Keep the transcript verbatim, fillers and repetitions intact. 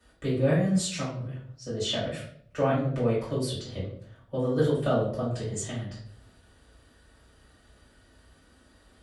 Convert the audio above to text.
"Bigger and stronger," said the Sheriff, drawing the boy closer to him, while the little fellow clung to his hand.